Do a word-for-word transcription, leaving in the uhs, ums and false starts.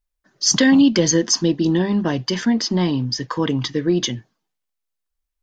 Stony deserts may be known by different names according to the region.